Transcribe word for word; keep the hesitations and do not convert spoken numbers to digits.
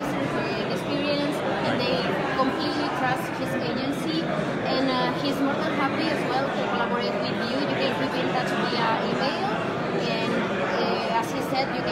experience, and they completely trust his agency, and uh, he's more than happy as well to collaborate with you. You can keep in touch via email, and uh, as he said, you can